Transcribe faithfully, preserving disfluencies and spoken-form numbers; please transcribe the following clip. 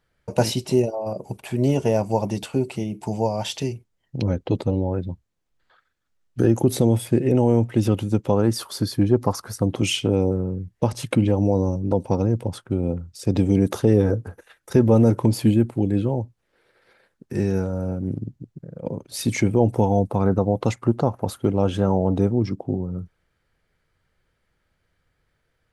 Mm. capacité à obtenir et avoir des trucs et pouvoir acheter. Ouais, totalement raison. Ben, écoute, ça m'a fait énormément plaisir de te parler sur ce sujet parce que ça me touche euh, particulièrement d'en d'en parler parce que euh, c'est devenu très, euh, très banal comme sujet pour les gens. Et euh, si tu veux, on pourra en parler davantage plus tard parce que là, j'ai un rendez-vous, du coup. euh,